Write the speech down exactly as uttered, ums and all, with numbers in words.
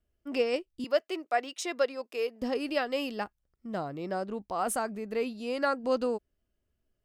ನಂಗೆ ಇವತ್ತಿನ್ ಪರೀಕ್ಷೆ ಬರ್ಯೋಕೆ ಧೈರ್ಯನೇ ಇಲ್ಲ. ನಾನೇನಾದ್ರೂ ಪಾಸ್ ಆಗ್ದಿದ್ರೆ ಏನಾಗ್ಬೋದು?